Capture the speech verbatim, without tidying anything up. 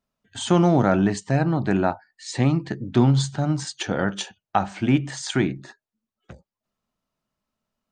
Sono ora all'esterno della Saint Dunstan's Church a Fleet Street.